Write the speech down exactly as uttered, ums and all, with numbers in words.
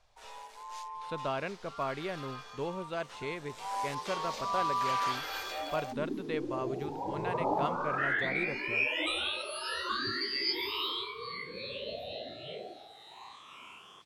ਸਧਾਰਨ ਕਪਾਡੀਆ ਨੂੰ ਦੋ ਹਜ਼ਾਰ ਛੇ ਵਿੱਚ ਕੈਂਸਰ ਦਾ ਪਤਾ ਲੱਗਿਆ ਸੀ, ਪਰ ਦਰਦ ਦੇ ਬਾਵਜੂਦ ਉਹਨਾਂ ਨੇ ਕੰਮ ਕਰਨਾ ਜਾਰੀ ਰੱਖਿਆ।